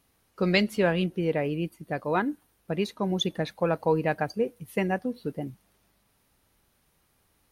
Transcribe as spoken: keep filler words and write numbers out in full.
Konbentzio aginpidera iritsitakoan, Parisko Musika Eskolako irakasle izendatu zuten.